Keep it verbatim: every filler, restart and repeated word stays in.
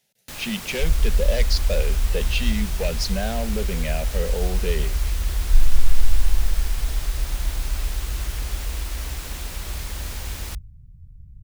She joked at the expo that she was now living out her old age.